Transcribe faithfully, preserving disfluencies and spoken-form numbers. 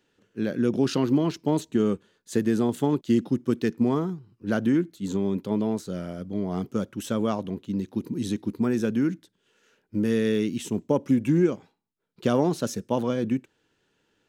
La, le gros changement, je pense que c'est des enfants qui écoutent peut-être moins l'adulte. Ils ont une tendance à, bon, à un peu à tout savoir, donc ils écoutent, ils écoutent moins les adultes. Mais ils ne sont pas plus durs qu'avant, ça, c'est pas vrai du tout.